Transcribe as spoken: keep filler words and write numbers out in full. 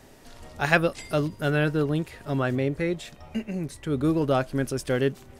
I have a, a, another link on my main page. It's to a Google Documents I started